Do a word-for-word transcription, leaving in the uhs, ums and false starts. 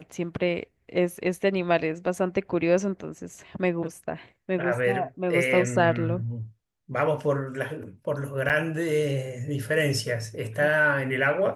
siempre es, este animal es bastante curioso, entonces me gusta, me A gusta, ver, me gusta usarlo. em, vamos por las, por las grandes diferencias. ¿Está en el agua?